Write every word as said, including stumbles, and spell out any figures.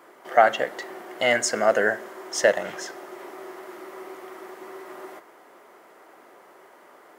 project, and some other settings.